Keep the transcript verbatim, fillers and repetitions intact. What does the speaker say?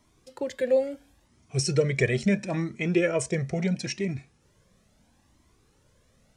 gut gelungen. Hast du damit gerechnet, am Ende auf dem Podium zu stehen?